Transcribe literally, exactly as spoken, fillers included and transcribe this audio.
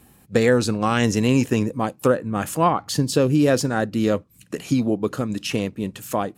bears and lions and anything that might threaten my flocks. And so he has an idea that he will become the champion to fight